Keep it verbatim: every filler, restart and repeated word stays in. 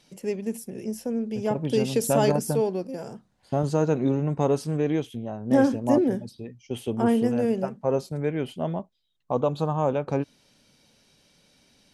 getirebilirsiniz. İnsanın bir E tabii yaptığı canım, işe sen saygısı zaten olur ya. sen zaten ürünün parasını veriyorsun yani. Neyse, Heh, değil mi? malzemesi, şusu, busu, Aynen yani öyle. sen parasını veriyorsun ama adam sana hala